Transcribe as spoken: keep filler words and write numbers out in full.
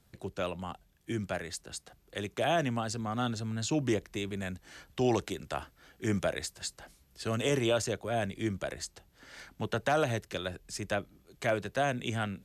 vaikutelma ympäristöstä. Eli äänimaisema on aina semmoinen subjektiivinen tulkinta ympäristöstä. Se on eri asia kuin ääniympäristö. Mutta tällä hetkellä sitä käytetään ihan